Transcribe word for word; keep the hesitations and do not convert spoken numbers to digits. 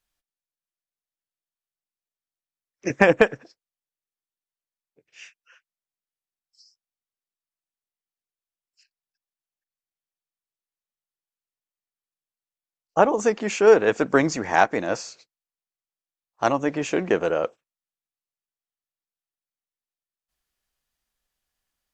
I don't think you should. If it brings you happiness, I don't think you should give it up.